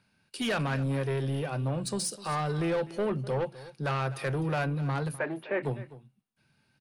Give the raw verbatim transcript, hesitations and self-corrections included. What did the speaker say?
Kiamaniere li anoncos al Leopoldo la teruran malfeliĉegon?